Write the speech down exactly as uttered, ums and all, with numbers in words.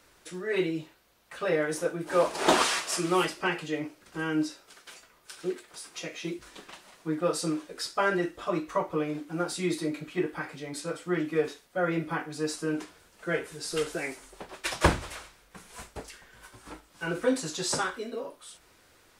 What's really clear is that we've got some nice packaging, and oops, check sheet. We've got some expanded polypropylene, and that's used in computer packaging, so that's really good. Very impact resistant, great for this sort of thing. And the printer's just sat in the box.